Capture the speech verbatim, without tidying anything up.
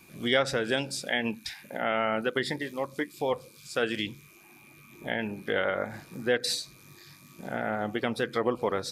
we are surgeons, and uh, the patient is not fit for surgery, and uh, that uh, becomes a trouble for us.